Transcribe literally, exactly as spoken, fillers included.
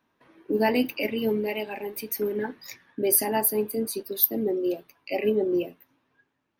Udalek herri ondare garrantzitsuena bezala zaintzen zituzten mendiak, herri mendiak.